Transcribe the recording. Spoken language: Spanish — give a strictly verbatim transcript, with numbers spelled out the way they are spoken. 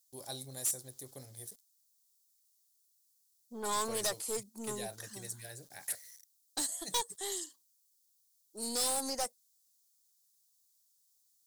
¿Tú alguna vez te has metido con un jefe? No, por mira eso, que, que nunca. ¿Ya le tienes miedo a eso? Ah. No, mira